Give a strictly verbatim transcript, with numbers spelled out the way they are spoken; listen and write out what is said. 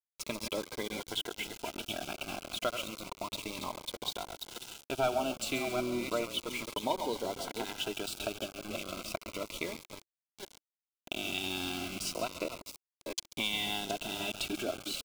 it's going to start creating a prescription for me here, and I can add instructions and quantity and all that sort of stuff. If I wanted to write a prescription for multiple drugs, I can actually just type in the name of the second drug here, and select it, and I can add two drugs.